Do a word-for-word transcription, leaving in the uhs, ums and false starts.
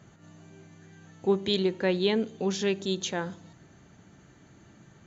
купили кайен у жекича